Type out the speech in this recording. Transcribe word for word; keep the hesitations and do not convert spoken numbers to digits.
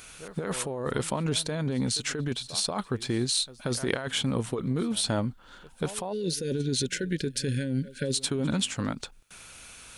Therefore, if understanding is attributed to Socrates as the action of what moves him, it follows that it is attributed to him as to an instrument.